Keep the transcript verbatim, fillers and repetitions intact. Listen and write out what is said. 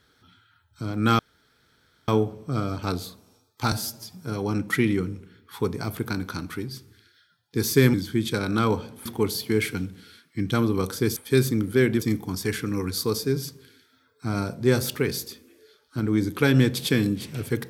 uh, now uh, has passed uh, one trillion for the African countries. The same is which are now difficult situation in terms of access, facing very different concessional resources. Uh, they are stressed. And with climate change affecting